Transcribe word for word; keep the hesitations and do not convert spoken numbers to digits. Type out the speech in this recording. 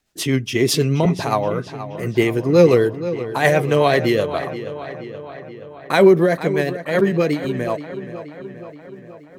to Jason Mumpower and David Lillard, I have no idea about. I would recommend everybody email